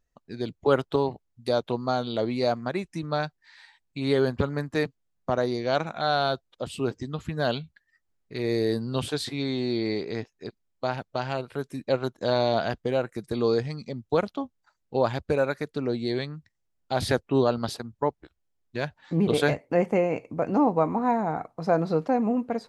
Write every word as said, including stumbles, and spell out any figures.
del puerto ya toman la vía marítima y eventualmente para llegar a, a su destino final, eh, no sé si eh, eh, vas, vas a, reti- a re- a- a esperar que te lo dejen en puerto o vas a esperar a que te lo lleven hacia tu almacén propio, ¿ya? Mire, Entonces, eh, este, va- no, vamos a, o sea, nosotros tenemos un